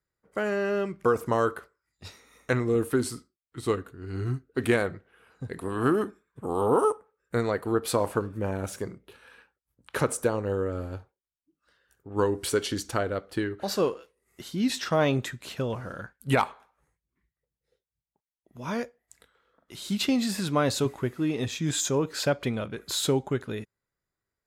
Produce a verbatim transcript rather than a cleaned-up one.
Bam, birthmark. And Leatherface is like, uh, again. Like, uh, and like rips off her mask and cuts down her uh, ropes that she's tied up to. Also, he's trying to kill her. Yeah. Why? He changes his mind so quickly, and she's so accepting of it so quickly.